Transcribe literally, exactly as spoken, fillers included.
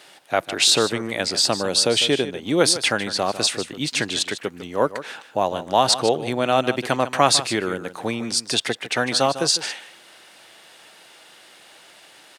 After serving as a summer associate in the U S Attorney's Office for the Eastern District of New York, while in law school, he went on to become a prosecutor in the Queens District Attorney's Office